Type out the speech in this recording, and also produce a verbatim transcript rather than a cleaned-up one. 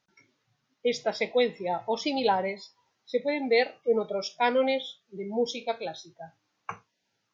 Esta secuencia o similares se pueden ver en otros cánones de música clásica.